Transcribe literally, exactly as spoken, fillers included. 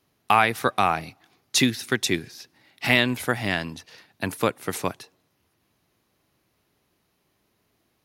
eye for eye, tooth for tooth, hand for hand, and foot for foot.